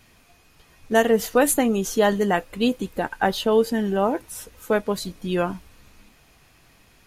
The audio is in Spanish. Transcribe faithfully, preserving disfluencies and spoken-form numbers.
La respuesta inicial de la crítica a "Chosen Lords" fue positiva.